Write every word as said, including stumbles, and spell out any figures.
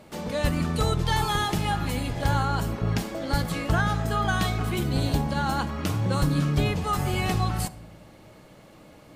Che di tutta la mia vita, la girandola infinita, d'ogni tipo di emozione.